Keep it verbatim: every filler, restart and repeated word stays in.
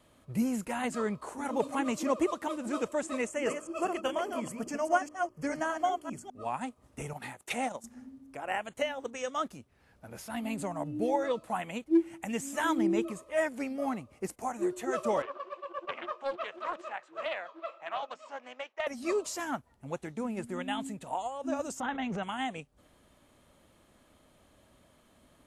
These guys are incredible primates. You know, people come to the zoo, the first thing they say is, look at the monkeys. But you know what? They're not monkeys. Why? They don't have tails. Gotta have a tail to be a monkey. Now, the Siamangs are an arboreal primate, and the sound they make is every morning. It's part of their territory. They can float their throat sacs with air, and all of a sudden they make that huge sound. And what they're doing is they're announcing to all the other Siamangs in Miami,